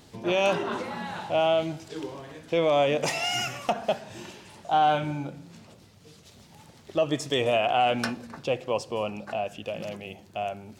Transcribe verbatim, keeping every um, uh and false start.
Yeah? Um, who are you? um, lovely to be here. Um, Jacob Osborne, uh, if you don't know me. Um,